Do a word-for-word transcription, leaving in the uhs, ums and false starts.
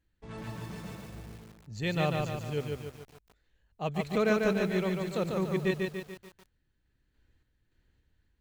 ዜና ዝርዝር ኣብ ቪክቶሪያ ተነቢሮም ዝጸንሑ ግዴት